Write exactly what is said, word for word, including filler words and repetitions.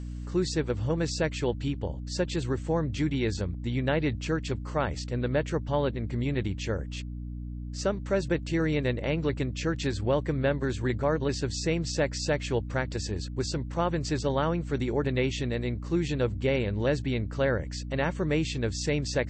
inclusive of homosexual people, such as Reform Judaism, the United Church of Christ and the Metropolitan Community Church. Some Presbyterian and Anglican churches welcome members regardless of same-sex sexual practices, with some provinces allowing for the ordination and inclusion of gay and lesbian clerics, and affirmation of same-sex